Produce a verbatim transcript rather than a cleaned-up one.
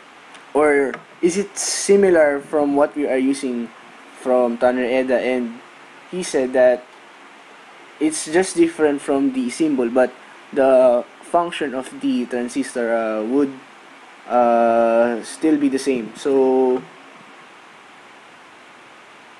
Or is it similar from what we are using from Tanner Eda? And he said that it's just different from the symbol, but the function of the transistor uh, would uh, still be the same. So